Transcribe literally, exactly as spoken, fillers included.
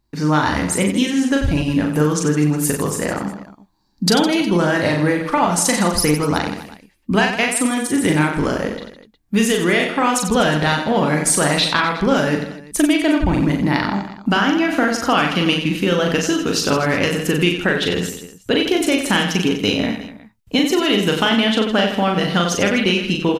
lives and eases the pain of those living with sickle cell. Donate blood at Red Cross to help save a life. Black excellence is in our blood. Visit redcrossblood.org slash ourblood to make an appointment now. Buying your first car can make you feel like a superstar as it's a big purchase, but it can take time to get there. Intuit is the financial platform that helps everyday people